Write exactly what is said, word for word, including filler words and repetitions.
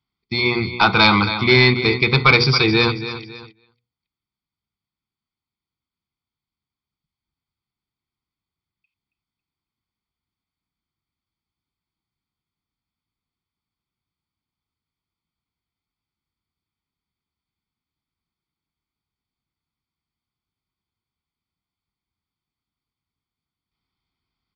sin atraer más clientes. ¿Qué te parece esa idea?